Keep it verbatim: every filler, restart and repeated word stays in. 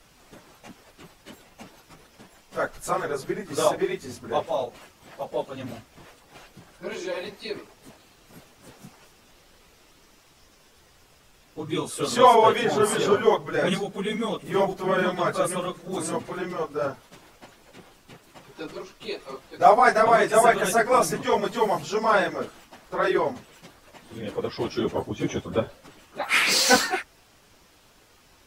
Так, пацаны, разберитесь, да. соберитесь, блядь. Попал. Попал по нему. Рыжий, ориентируй. Убил, все. Все, его вижу, вижу, лег, блядь. У него пулемет. Ёб твою мать, у него пулемет, да. Это дружки. Давай, давай, давай, косоглаз, идем, идем, обжимаем их. Втроем. Я подошел, что я пропустил что-то, да?